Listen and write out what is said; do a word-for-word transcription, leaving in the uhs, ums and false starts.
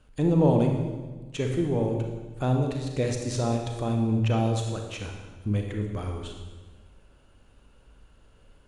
In the morning, Geoffrey Ward found that his guest decided to find one Giles Fletcher, a maker of bows.